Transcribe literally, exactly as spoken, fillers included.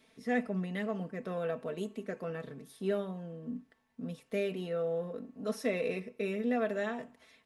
¿sabes? Combina como que todo, la política con la religión, misterio, no sé, es, es la verdad.